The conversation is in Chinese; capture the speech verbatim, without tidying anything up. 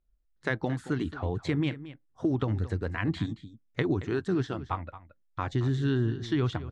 在公司里头见面互动的这个难题，哎，我觉得这个是很棒的啊，其实是是有想